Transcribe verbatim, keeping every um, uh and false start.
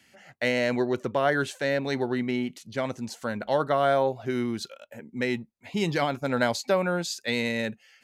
And we're with the Byers family, where we meet Jonathan's friend Argyle, who's made, he and Jonathan are now stoners, and